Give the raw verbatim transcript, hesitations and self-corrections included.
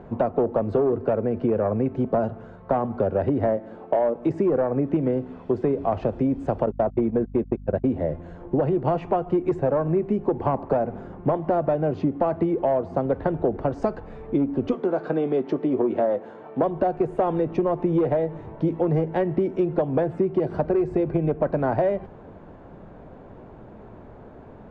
जनता को कमजोर करने की रणनीति पर काम कर रही है और इसी रणनीति में उसे आशातीत सफलता भी मिलती दिख रही है। वहीं भाजपा की इस रणनीति को भांपकर ममता बनर्जी पार्टी और संगठन को भरसक एकजुट रखने में जुटी हुई है। ममता के सामने चुनौती यह है कि उन्हें एंटी इनकम्बेंसी के खतरे से भी निपटना है।